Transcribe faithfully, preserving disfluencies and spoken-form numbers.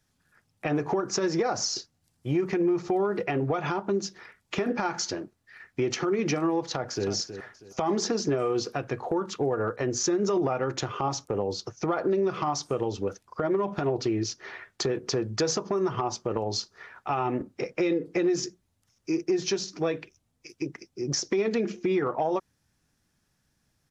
And the court says, yes, you can move forward. And what happens? Ken Paxton, the Attorney General of Texas, thumbs his nose at the court's order and sends a letter to hospitals threatening the hospitals with criminal penalties to, to discipline the hospitals, um, and, and is, is just like expanding fear all